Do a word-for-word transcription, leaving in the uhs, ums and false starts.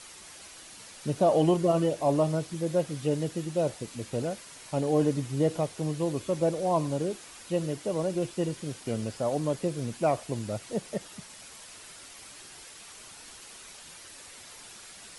Mesela olur da hani Allah nasip ederse cennete gidersek mesela, hani öyle bir dilek hakkımız olursa ben o anları cennette bana gösterilsin istiyorum mesela. Onlar kesinlikle aklımda.